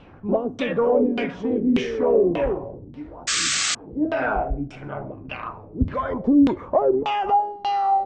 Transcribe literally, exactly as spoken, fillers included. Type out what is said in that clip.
Macedonia T V show. Yeah, we're going to Armada!